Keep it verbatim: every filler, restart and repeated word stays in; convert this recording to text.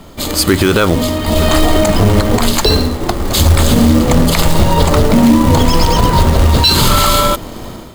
Speak of the devil.